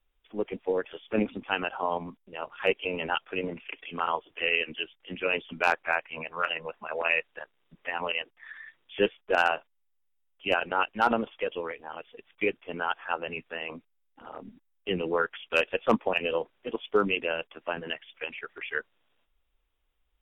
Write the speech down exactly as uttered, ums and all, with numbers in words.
looking forward to spending some time at home, you know, hiking and not putting in fifty miles a day and just enjoying some backpacking and running with my wife and family. And just, uh, yeah, not, not on the schedule right now. It's, it's good to not have anything um, in the works, but at some point it'll, it'll spur me to, to find the next adventure for sure.